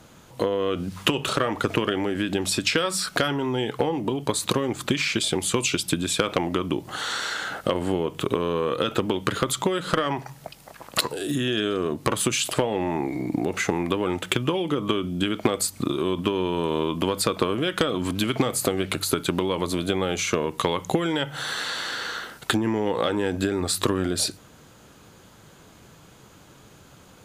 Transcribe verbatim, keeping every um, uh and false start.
Тот храм, который мы видим сейчас, каменный, он был построен в тысяча семьсот шестидесятом году. Вот. Это был приходской храм. И просуществовал он, в общем, довольно-таки долго, до, девятнадцатого, до двадцатого века. В девятнадцатом веке, кстати, была возведена еще колокольня. К нему они отдельно строились.